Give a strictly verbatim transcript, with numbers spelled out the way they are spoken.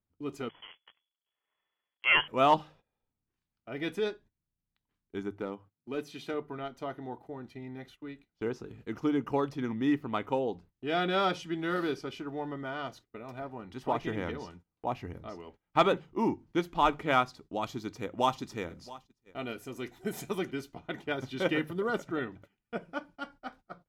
Let's hope. Yeah. Well, I think that's it. Is it, though? Let's just hope we're not talking more quarantine next week. Seriously. Including quarantining me for my cold. Yeah, I know. I should be nervous. I should have worn my mask, but I don't have one. Just wash your hands. One. Wash your hands. I will. How about, ooh, this podcast washes its, ha- washed its hands. Washed its hands. I don't know. It sounds like, it sounds like this podcast just came from the restroom.